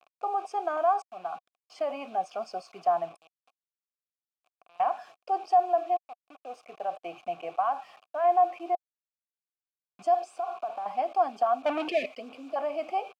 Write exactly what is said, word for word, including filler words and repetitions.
तो मुझसे नाराज होना। शरीर नजरों से उसकी जानिब तो चंद लम्हे उसकी तरफ देखने के बाद रायना धीरे, जब सब पता है तो अनजान बनने की एक्टिंग क्यों कर रहे थे?